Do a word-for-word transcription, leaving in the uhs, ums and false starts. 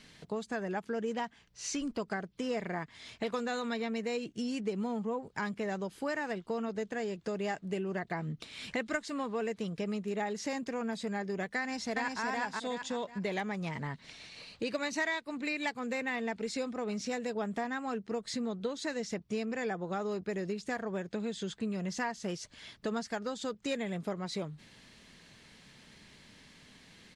costa de la Florida sin tocar tierra. El condado Miami-Dade y de Monroe han quedado fuera del cono de trayectoria del huracán. El próximo boletín que emitirá el Centro Nacional de Huracanes será a las ocho de la mañana. Y comenzará a cumplir la condena en la prisión provincial de Guantánamo el próximo doce de septiembre el abogado y periodista Roberto Jesús Quiñones Aces. Tomás Cardoso tiene la información.